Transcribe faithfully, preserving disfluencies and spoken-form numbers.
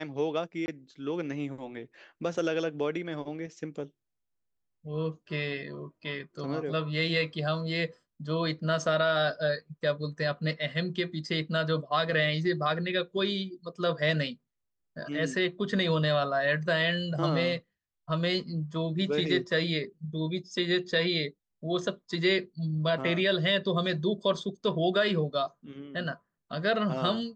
होगा कि ये लोग नहीं होंगे, बस अलग अलग बॉडी में होंगे, सिंपल। ओके ओके, तो समझ रहे हो? मतलब यही है कि हम ये जो इतना सारा अ, क्या बोलते हैं, अपने अहम के पीछे इतना जो भाग रहे हैं, इसे भागने का कोई मतलब है नहीं। हम्म। ऐसे कुछ नहीं होने वाला है एट द एंड। हाँ, हमें हमें जो भी चीजें वही। चाहिए, जो भी चीजें चाहिए, वो सब चीजें हाँ। मटेरियल हैं, तो हमें दुख और सुख तो होगा ही होगा, है हम्म। ना। अगर हम हाँ।